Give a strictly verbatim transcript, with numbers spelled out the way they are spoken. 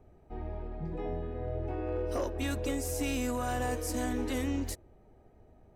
Hope you can see what I turned into.